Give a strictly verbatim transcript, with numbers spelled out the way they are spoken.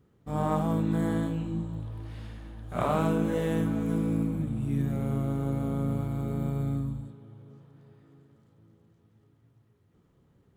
Amen. Alleluia.